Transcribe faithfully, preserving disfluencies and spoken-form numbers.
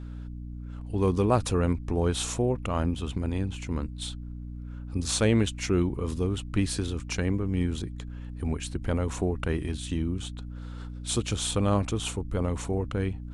although the latter employs four times as many instruments, and the same is true of those pieces of chamber music in which the pianoforte is used, such as sonatas for pianoforte,